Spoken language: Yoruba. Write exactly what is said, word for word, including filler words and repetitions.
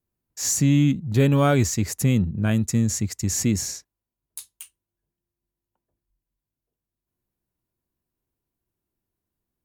sí January sixteenth, nineteen sixty-six.